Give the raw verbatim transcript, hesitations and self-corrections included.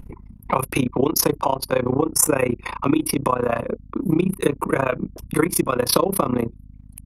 of people, once they've passed over, once they are meted by their meet, uh, greeted by their soul family,